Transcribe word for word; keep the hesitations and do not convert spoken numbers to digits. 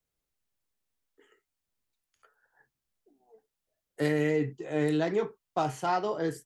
Eh, el año pasado, es,